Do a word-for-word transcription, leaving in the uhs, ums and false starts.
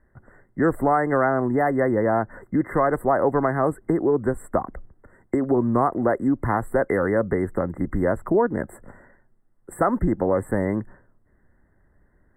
You're flying around, yeah, yeah, yeah, yeah. You try to fly over my house, it will just stop. It will not let you pass that area based on G P S coordinates. Some people are saying,